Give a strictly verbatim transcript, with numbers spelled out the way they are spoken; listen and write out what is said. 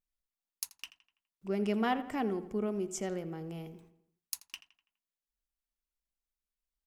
Gwenge mar Kano puro michele mang'eny.